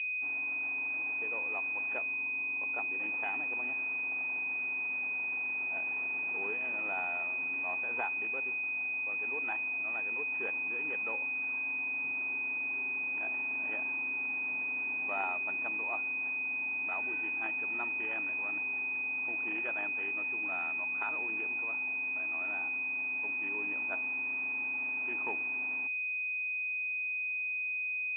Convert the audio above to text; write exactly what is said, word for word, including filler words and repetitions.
chế độ lọc một chậm, có cảm biến ánh sáng này các bác nhé. Đấy, tối là nó sẽ giảm đi bớt đi. Còn cái nút này nó là cái nút chuyển giữa nhiệt độ. Đấy, đấy. Và phần trăm độ ẩm, báo bụi mịn hai chấm năm pê em này các bạn này. Không khí cho em thấy nói chung là nó khá là ô nhiễm các bạn, phải nói là không khí ô nhiễm thật kinh khủng.